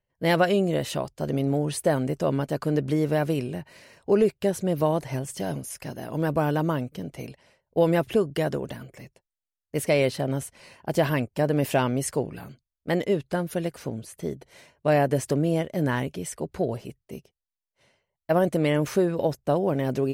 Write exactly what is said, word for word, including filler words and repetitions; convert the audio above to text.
När jag var yngre tjatade min mor ständigt om att jag kunde bli vad jag ville och lyckas med vad helst jag önskade om jag bara la manken till och om jag pluggade ordentligt. Det ska erkännas att jag hankade mig fram i skolan, men utanför lektionstid var jag desto mer energisk och påhittig. Jag var inte mer än sju, åtta år när jag drog